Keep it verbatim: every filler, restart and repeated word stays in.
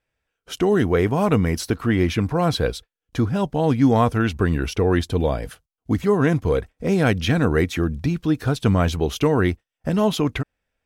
Storywave automates the creation process to help all you authors bring your stories to life. With your input, A I generates your deeply customizable story and also turns